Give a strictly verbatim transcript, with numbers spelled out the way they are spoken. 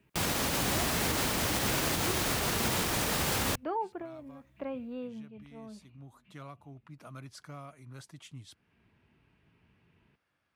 Dobré настроение, že by si mu chtěla koupit americká investiční